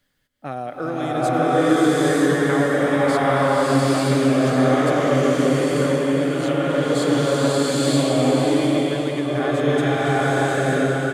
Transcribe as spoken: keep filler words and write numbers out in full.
Uh, early in his career,